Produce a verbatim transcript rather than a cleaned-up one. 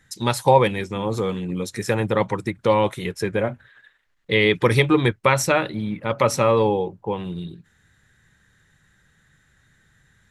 más jóvenes, ¿no? Son los que se han enterado por TikTok y etcétera. Eh, por ejemplo, me pasa y ha pasado con